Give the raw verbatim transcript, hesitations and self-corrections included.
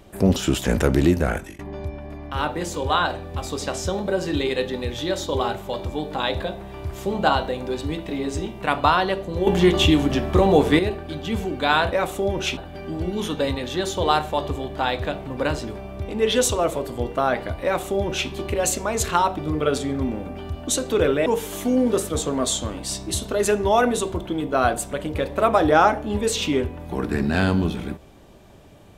com sustentabilidade. A A B Solar, Associação Brasileira de Energia Solar Fotovoltaica, fundada em dois mil e treze, trabalha com o objetivo de promover e divulgar é a fonte o uso da energia solar fotovoltaica no Brasil. A energia solar fotovoltaica é a fonte que cresce mais rápido no Brasil e no mundo. O setor elétrico profundas transformações. Isso traz enormes oportunidades para quem quer trabalhar e investir. Coordenamos